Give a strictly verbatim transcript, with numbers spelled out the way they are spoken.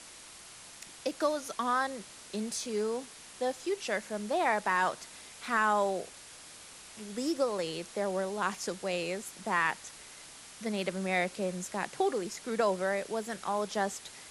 it goes on into the future from there about how legally there were lots of ways that the Native Americans got totally screwed over. It wasn't all just